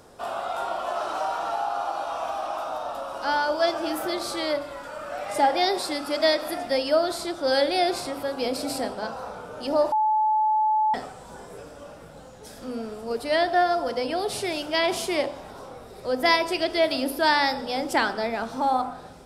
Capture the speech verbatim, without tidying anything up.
呃，问题四是，小天使觉得自己的优势和劣势分别是什么？以后，嗯，我觉得我的优势应该是，我在这个队里算年长的，然后